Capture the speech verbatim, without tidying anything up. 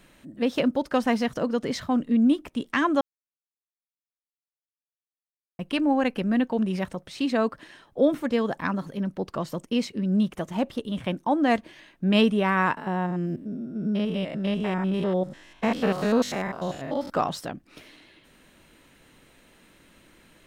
weet je, een podcast, hij zegt ook, dat is gewoon uniek. Die aandacht. Kim horen, Kim Munnekom, die zegt dat precies ook. Onverdeelde aandacht in een podcast, dat is uniek. Dat heb je in geen ander media, um, media, media middel. Heb je zo sterk als podcasten.